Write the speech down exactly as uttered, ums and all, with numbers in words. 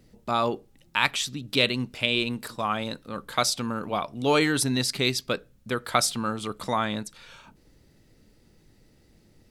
about actually getting paying client or customer, well, lawyers in this case, but their customers or clients,